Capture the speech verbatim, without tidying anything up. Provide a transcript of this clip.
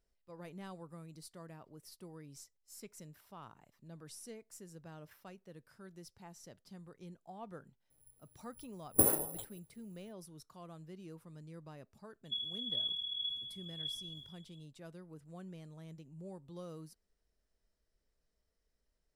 But right now we're going to start out with stories six and five. Number six is about a fight that occurred this past September in Auburn. A parking lot brawl between two males was caught on video from a nearby apartment window. The two men are seen punching each other, with one man landing more blows